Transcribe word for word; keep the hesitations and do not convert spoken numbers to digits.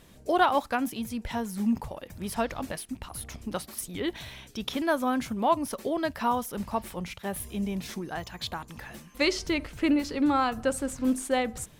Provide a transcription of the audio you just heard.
Oder auch ganz easy per Zoom-Call, wie es halt am besten passt. Das Ziel? Die Kinder sollen schon morgens ohne Chaos im Kopf und Stress in den Schulalltag starten können. Wichtig finde ich immer, dass es uns selbst